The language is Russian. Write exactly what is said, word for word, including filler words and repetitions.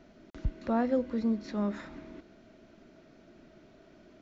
павел кузнецов